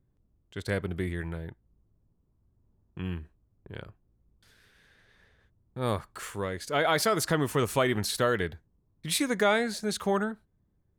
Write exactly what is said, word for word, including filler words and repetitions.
Just happened to be here tonight. Hmm, yeah. Oh, Christ. I, I saw this coming before the fight even started. Did you see the guys in this corner?